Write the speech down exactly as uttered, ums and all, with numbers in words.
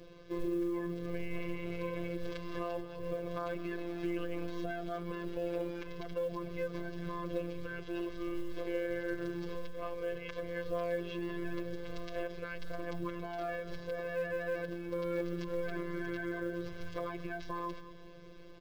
I get feeling sentimental, but no one gets a continental. Tears, how many tears I shed at night time when I've said my prayers. I guess I'll